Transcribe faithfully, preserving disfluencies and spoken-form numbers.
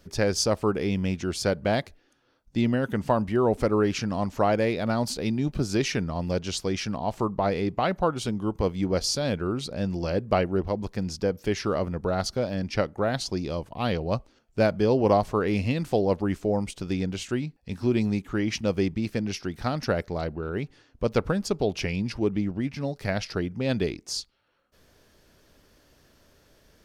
It has suffered a major setback. The American Farm Bureau Federation on Friday announced a new position on legislation offered by a bipartisan group of U S senators and led by Republicans Deb Fischer of Nebraska and Chuck Grassley of Iowa. That bill would offer a handful of reforms to the industry, including the creation of a beef industry contract library, but the principal change would be regional cash trade mandates.